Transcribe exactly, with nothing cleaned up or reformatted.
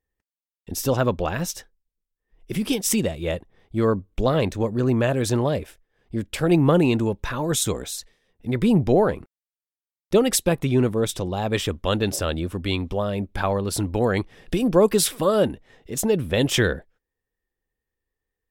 and still have a blast? If you can't see that yet, you're blind to what really matters in life. You're turning money into a power source, and you're being boring. Don't expect the universe to lavish abundance on you for being blind, powerless, and boring. Being broke is fun. It's an adventure.